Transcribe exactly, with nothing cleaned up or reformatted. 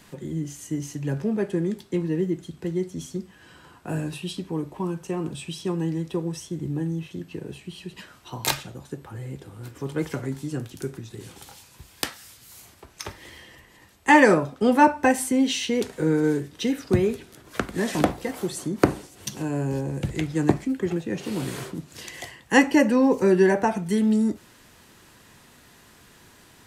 c'est de la bombe atomique. Et vous avez des petites paillettes ici. Euh, celui-ci pour le coin interne, celui-ci en highlighter aussi, il est magnifique. Euh, celui-ci aussi. Oh, j'adore cette palette. Il faudrait que je la réutilise un petit peu plus d'ailleurs. Alors, on va passer chez euh, Jeffrey. Là, j'en ai quatre aussi. Euh, et il n'y en a qu'une que je me suis achetée moi-même. Un cadeau euh, de la part d'Amy.